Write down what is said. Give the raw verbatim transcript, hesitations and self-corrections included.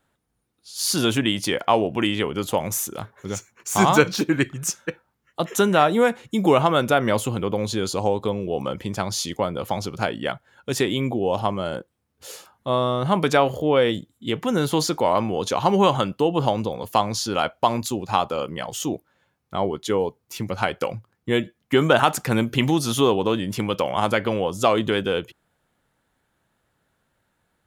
试着去理解啊，我不理解我就装死啊，我就试着去理解 啊, 啊，真的啊，因为英国人他们在描述很多东西的时候，跟我们平常习惯的方式不太一样，而且英国他们，呃，他们比较会，也不能说是拐弯抹角，他们会有很多不同种的方式来帮助他的描述，然后我就听不太懂，因为原本他可能平铺直述的我都已经听不懂了，他在跟我绕一堆的。